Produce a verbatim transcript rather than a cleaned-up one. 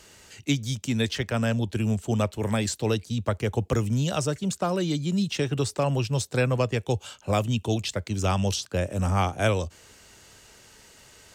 I díky nečekanému triumfu na turnaji století pak jako první a zatím stále jediný Čech dostal možnost trénovat jako hlavní kouč taky v zámořské N H L.